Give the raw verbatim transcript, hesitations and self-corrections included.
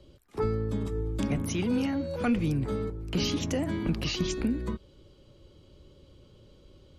Erzähl mir von Wien. Geschichte und Geschichten